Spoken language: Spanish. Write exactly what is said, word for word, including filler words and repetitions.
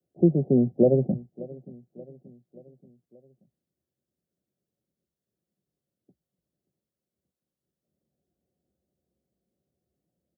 Sí, sí, sí, claro que sí, claro que sí, claro que sí, claro que sí, claro que sí.